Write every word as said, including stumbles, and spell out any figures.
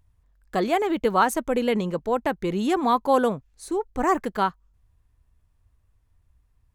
கல்யாண வீட்டு வாசப்படில நீங்க போட்ட பெரிய மாக்கோலம் சூப்பரா இருக்குக்கா.